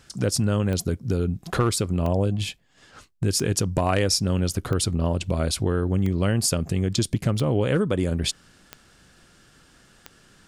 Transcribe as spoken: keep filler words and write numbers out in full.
that's known as the, the curse of knowledge. It's, it's a bias known as the curse of knowledge bias, where when you learn something, it just becomes, oh, well, everybody understands.